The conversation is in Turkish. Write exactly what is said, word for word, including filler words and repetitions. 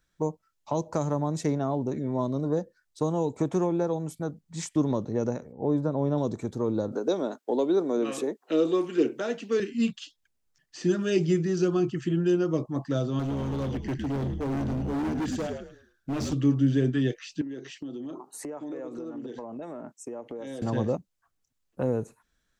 O halk kahramanı şeyini aldı, ünvanını ve sonra o kötü roller onun üstünde hiç durmadı ya da o yüzden oynamadı kötü rollerde, değil mi? Olabilir mi öyle bir şey? Ha, olabilir. Belki böyle ilk sinemaya girdiği zamanki filmlerine bakmak lazım. Acaba oralarda kötü rol oynadı mı? Oynadıysa nasıl durduğu üzerinde yakıştı mı yakışmadı mı? Siyah Ona beyaz dönemde bakılabilir. falan değil mi? Siyah beyaz Evet, evet. sinemada. Evet.